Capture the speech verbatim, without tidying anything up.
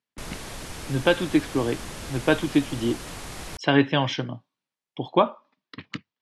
Ne pas tout explorer, ne pas tout étudier, s'arrêter en chemin. Pourquoi ?